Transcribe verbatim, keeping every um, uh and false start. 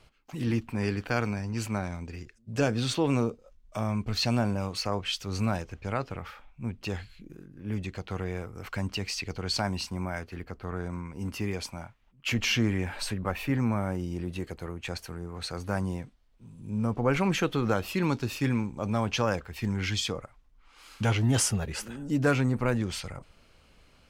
элитное, элитарное, не знаю, Андрей. Да, безусловно, профессиональное сообщество знает операторов, ну, тех люди, которые в контексте, которые сами снимают или которым интересна чуть шире судьба фильма и людей, которые участвовали в его создании. Но по большому счету, да, фильм — это фильм одного человека, фильм режиссера. Даже не сценариста. И даже не продюсера.